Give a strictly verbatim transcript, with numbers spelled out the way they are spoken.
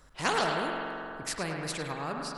"Hello!" exclaimed Mister Hobbs.